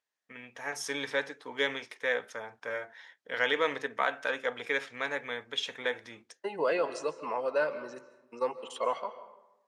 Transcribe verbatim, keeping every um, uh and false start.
من امتحان السنين اللي فاتت وجاية من الكتاب، فأنت غالبًا بتبقى عدِّت عليك قبل كده في المنهج ما بيبقاش شكلها جديد. أيوه، أيوه بالضبط، ما هو ده ميزة نظامكم الصراحة،